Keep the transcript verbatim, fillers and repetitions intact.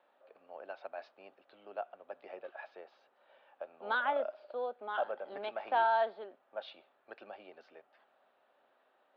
انه لها سبع سنين، قلت له لا انا بدي هيدا الاحساس انه مع الصوت مع المكساج ماشي مثل ما هي نزلت.